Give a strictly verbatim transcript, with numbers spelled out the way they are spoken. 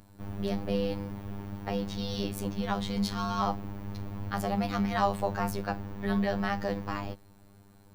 เบี่ยงเบนไปที่สิ่งที่เราชื่นชอบอาจจะไม่ทำให้เราโฟกัสอยู่กับเรื่องเดิมมากเกินไป